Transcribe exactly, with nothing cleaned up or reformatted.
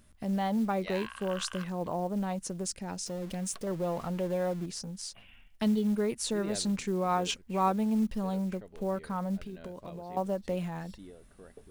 And then, by yeah. great force, they held all the knights of this castle against their will under their obeisance, and in great service and truage, robbing and pilling the poor common people of all that they had.